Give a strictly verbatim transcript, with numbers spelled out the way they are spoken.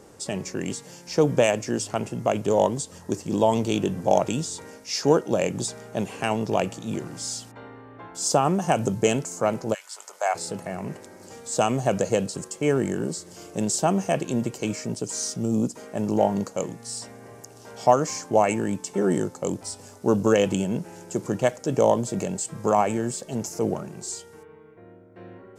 centuries show badgers hunted by dogs with elongated bodies, short legs, and hound-like ears. Some had the bent front legs of the basset hound, some had the heads of terriers, and some had indications of smooth and long coats. Harsh, wiry terrier coats were bred in to protect the dogs against briars and thorns.